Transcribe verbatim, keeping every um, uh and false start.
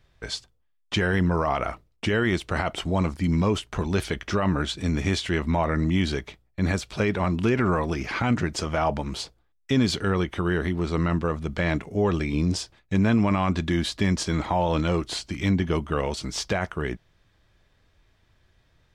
Jerry Marotta. Jerry is perhaps one of the most prolific drummers in the history of modern music and has played on literally hundreds of albums. In his early career, he was a member of the band Orleans and then went on to do stints in Hall and Oates, the Indigo Girls, and Stack Ridge.